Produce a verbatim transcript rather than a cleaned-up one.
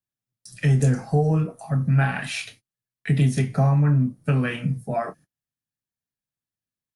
either whole or mashed. It is a common filling for